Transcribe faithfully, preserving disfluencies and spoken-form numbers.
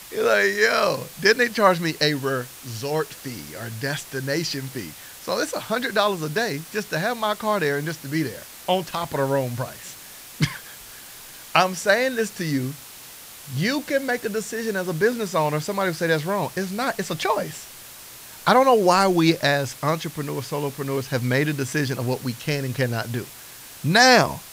You're like, yo. Then they charge me a resort fee or destination fee. So it's one hundred dollars a day just to have my car there and just to be there on top of the room price. I'm saying this to you. You can make a decision as a business owner. Somebody will say that's wrong. It's not. It's a choice. I don't know why we as entrepreneurs, solopreneurs have made a decision of what we can and cannot do. Now,